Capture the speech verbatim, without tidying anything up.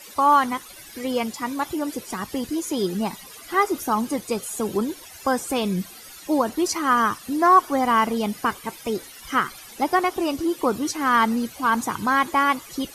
ก็นักเรียนชั้นมัธยมศึกษาปีที่สี่เนี่ย ห้าสิบสองจุดเจ็ดศูนย์เปอร์เซ็นต์ กวดวิชานอกเวลาเรียนปกติค่ะและก็นักเรียนที่กวดวิชามีความสามารถด้านคิด